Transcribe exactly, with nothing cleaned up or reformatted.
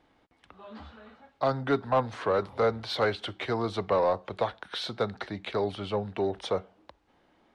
Angered Manfred then decides to kill Isabella, but accidentally kills his own daughter.